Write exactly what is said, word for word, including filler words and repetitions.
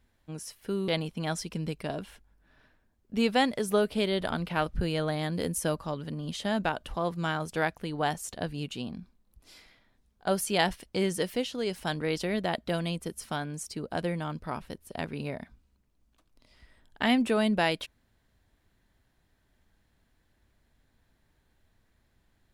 food, anything else you can think of. The event is located on Kalapuya land in so-called Venetia, about twelve miles directly west of Eugene. O C F is officially a fundraiser that donates its funds to other nonprofits every year. I am joined by